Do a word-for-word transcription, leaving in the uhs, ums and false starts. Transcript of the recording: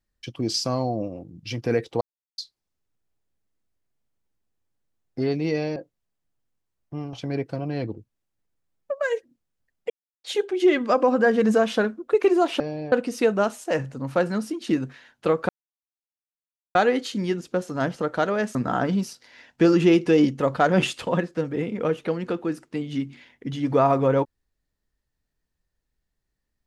instituição de intelectuais, ele é um norte-americano negro. Tipo de abordagem eles acharam? Por que, que eles acharam é... que isso ia dar certo? Não faz nenhum sentido. Trocaram a etnia dos personagens, trocaram os personagens, pelo jeito aí, trocaram a história também. Eu acho que a única coisa que tem de, de igual agora é o